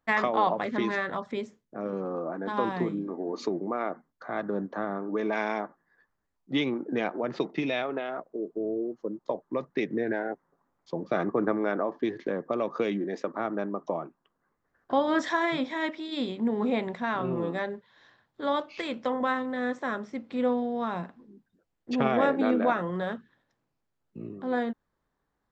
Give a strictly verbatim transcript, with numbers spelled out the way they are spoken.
การเข้าออกไปออฟฟิศทำงานออฟฟิศเอออันนั้ใช่นต้นทุนโอ้โหสูงมากค่าเดินทางเวลายิ่งเนี่ยวันศุกร์ที่แล้วนะโอ้โหฝนตกรถติดเนี่ยนะสงสารคนทำงานออฟฟิศเลยเพราะเราเคยอยู่ในสภาพนั้นมาก่อนโอ้ใช่ใช่พี่หนูเห็นข่าวอือยู่เหมือนกันมรถติดตรงบางนาสามสิบกิโลอ่ะหนูใช่ว่ามีนั่นแหละหวังนะอืมอะไร